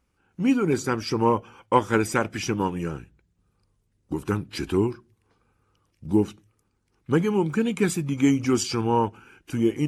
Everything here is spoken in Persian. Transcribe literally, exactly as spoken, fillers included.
میدونستم شما آخر سر پیش ما میاین. گفتم چطور؟ گفت مگه ممکنه کسی دیگه ای جز شما توی این